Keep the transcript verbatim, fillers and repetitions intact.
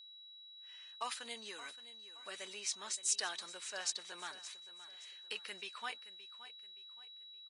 Often in Europe, where the lease must start on the first of the month, it can be quite